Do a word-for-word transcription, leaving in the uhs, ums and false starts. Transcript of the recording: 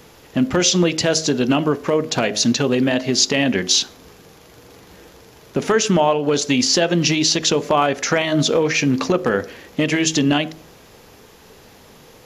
and personally tested a number of prototypes until they met his standards. The first model was the seven G six oh five Transocean Clipper, introduced in nineteen